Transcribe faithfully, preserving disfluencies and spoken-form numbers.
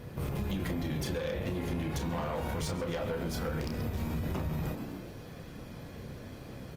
you can do today and you can do tomorrow for somebody out there who's hurting.